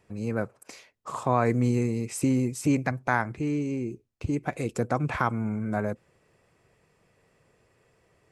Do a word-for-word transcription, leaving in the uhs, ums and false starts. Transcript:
นี้แบบคอยมีซีซีนต่างๆที่ที่พระเอกจะต้องทำอะไร